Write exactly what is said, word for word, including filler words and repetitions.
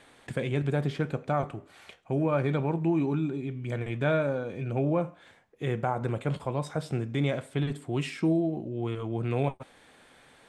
الاتفاقيات بتاعت الشركه بتاعته. هو هنا برضو يقول يعني ده ان هو آه، بعد ما كان خلاص حاسس ان الدنيا قفلت في وشه و- وان هو